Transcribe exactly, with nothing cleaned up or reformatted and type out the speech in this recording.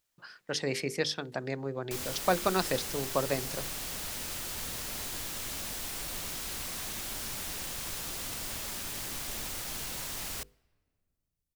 Los edificios son también muy bonitos. ¿Cuál conoces tú por dentro?